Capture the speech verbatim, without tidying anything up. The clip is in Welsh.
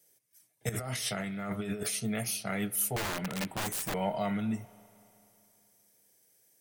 Efallai na fydd y llinellau ffôn yn gweithio am ynni.